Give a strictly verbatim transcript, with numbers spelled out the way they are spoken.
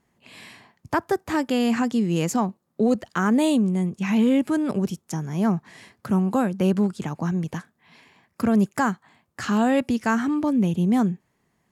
따뜻하게 하기 위해서 옷 안에 입는 얇은 옷 있잖아요. 그런 걸 내복이라고 합니다. 그러니까 가을비가 한번 내리면